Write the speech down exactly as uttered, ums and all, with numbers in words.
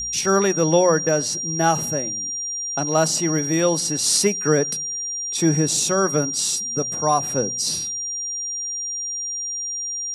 Surely the Lord does nothing unless He reveals His secret to His servants, the prophets.